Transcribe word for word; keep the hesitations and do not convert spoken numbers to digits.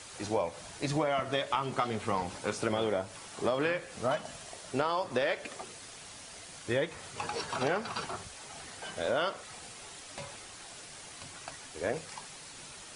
as well. It's where the, I'm coming from, Extremadura. Lovely. Right. Now the egg. The egg. Yeah. Like that. Okay.